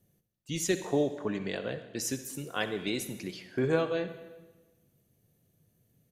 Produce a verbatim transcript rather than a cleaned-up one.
Diese Copolymere besitzen eine wesentlich höhere